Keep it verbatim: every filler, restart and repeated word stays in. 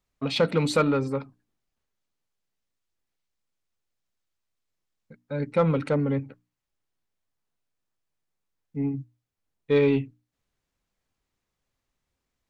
على شكل مثلث ده. آه، كمل كمل انت. مم. ايه؟